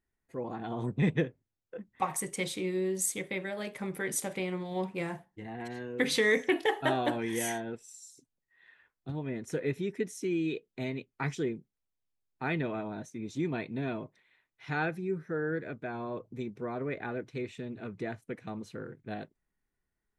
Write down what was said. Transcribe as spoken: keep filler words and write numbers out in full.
for a while. Box of tissues, your favorite like comfort stuffed animal. Yeah, for Yes. sure. Oh, yes. Oh man. So if you could see any, actually, I know I'll ask you because you might know. Have you heard about the Broadway adaptation of Death Becomes Her that